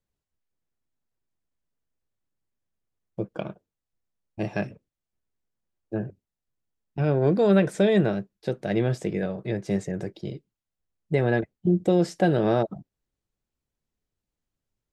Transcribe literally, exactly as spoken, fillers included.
そっか。はいはい。うん。あ、僕もなんかそういうのはちょっとありましたけど、幼稚園生の時。でもなんか、浸透したのは、